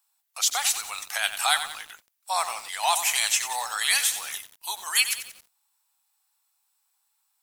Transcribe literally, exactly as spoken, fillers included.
especially when it's pad thai related. But on the off chance your order is late, Uber Eats